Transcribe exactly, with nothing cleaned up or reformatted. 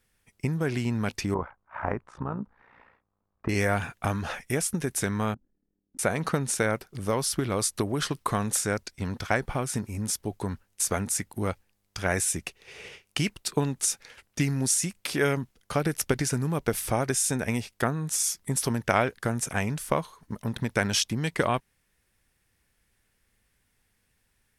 In Berlin Matteo Heitzmann, der am ersten Dezember sein Konzert Those We Lost the Whistle Concert im Treibhaus in Innsbruck um zwanzig Uhr dreißig gibt. Und die Musik, äh, gerade jetzt bei dieser Nummer bei Fa, das sind eigentlich ganz instrumental, ganz einfach und mit deiner Stimme gearbeitet.